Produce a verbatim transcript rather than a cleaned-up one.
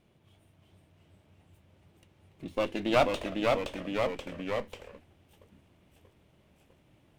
Bisa dilihat, dilihat, dilihat, dilihat.